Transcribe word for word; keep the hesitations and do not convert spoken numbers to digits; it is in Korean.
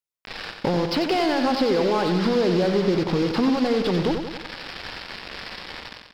어, 책에는 사실 영화 이후의 이야기들이 거의 삼분의 일 정도?